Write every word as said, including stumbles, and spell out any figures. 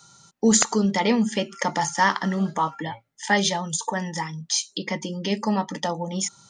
Us contaré un fet que passà en un poble, fa ja uns quants anys, i que tingué com a protagonista